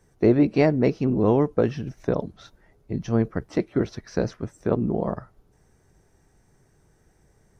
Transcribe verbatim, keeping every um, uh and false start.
They began making lower-budgeted films, enjoying particular success with film noir.